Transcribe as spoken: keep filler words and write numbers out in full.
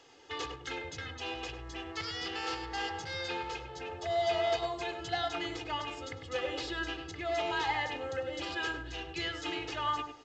Oh, with loving concentration, you're my admiration, gives me confidence.